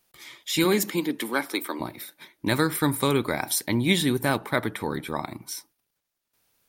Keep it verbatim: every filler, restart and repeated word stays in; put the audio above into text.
She always painted directly from life, never from photographs, and usually without preparatory drawings.